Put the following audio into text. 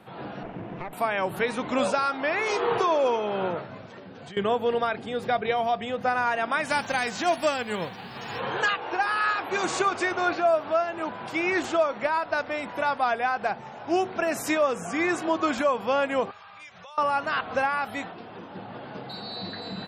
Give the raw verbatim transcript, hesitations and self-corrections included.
Rafael fez o cruzamento. De novo no Marquinhos, Gabriel, Robinho tá na área. Mais atrás, Giovânio. Na trave, o chute do Giovânio. Que jogada bem trabalhada. O preciosismo do Giovânio. E bola na trave.